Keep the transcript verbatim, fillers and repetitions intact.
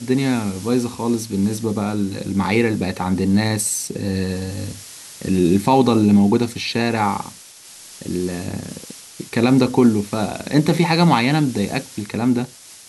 الدنيا بايظة خالص بالنسبة بقى المعايير اللي بقت عند الناس، آه، الفوضى اللي موجودة في الشارع، ال- الكلام ده كله. فانت في حاجة معينة مضايقاك في الكلام ده؟